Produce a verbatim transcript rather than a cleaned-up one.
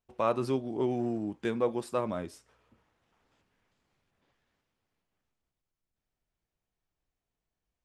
ensopadas eu, eu tendo a gostar mais.